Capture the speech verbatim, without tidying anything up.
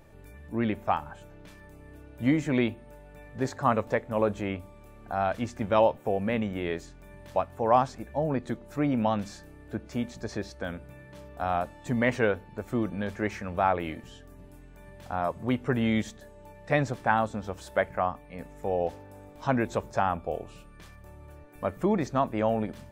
really fast. Usually this kind of technology uh, is developed for many years, but for us it only took three months to teach the system uh, to measure the food nutritional values. Uh, we produced tens of thousands of spectra in, for hundreds of samples. But food is not the only